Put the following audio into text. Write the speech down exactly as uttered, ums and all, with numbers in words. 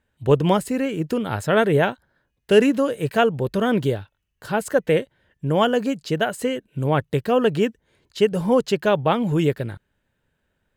ᱵᱚᱫᱢᱟᱥᱤ ᱨᱮ ᱤᱛᱩᱱ ᱟᱥᱲᱟ ᱨᱮᱭᱟᱜ ᱛᱟᱹᱨᱤ ᱫᱚ ᱮᱠᱟᱞ ᱵᱚᱛᱚᱨᱟᱱ ᱜᱮᱭᱟ, ᱠᱷᱟᱥ ᱠᱟᱛᱮ ᱱᱚᱶᱟ ᱞᱟᱹᱜᱤᱫ ᱪᱮᱫᱟᱜ ᱥᱮ ᱱᱚᱶᱟ ᱴᱮᱠᱟᱣ ᱞᱟᱹᱜᱤᱫ ᱪᱮᱫ ᱦᱚᱸ ᱪᱮᱠᱟ ᱵᱟᱝ ᱦᱩᱭ ᱟᱠᱟᱱᱟ ᱾